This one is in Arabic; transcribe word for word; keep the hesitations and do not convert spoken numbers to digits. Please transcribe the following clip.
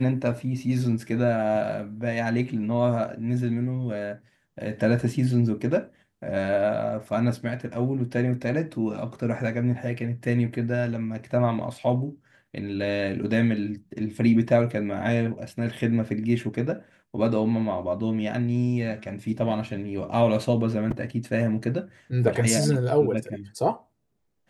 ان انت في سيزونز كده باقي عليك، لان هو نزل منه ثلاثة سيزونز وكده. آه، فانا سمعت الاول والتاني والتالت، واكتر واحد عجبني الحقيقه كان التاني وكده، لما اجتمع مع اصحابه ال- القدام، ال- الفريق بتاعه اللي كان معاه اثناء الخدمه في الجيش وكده، وبداوا هم مع بعضهم يعني. كان في طبعا عشان يوقعوا العصابه زي ما انت اكيد فاهم وكده. ده كان فالحقيقه السيزون يعني الأول ده كان تقريبا، صح؟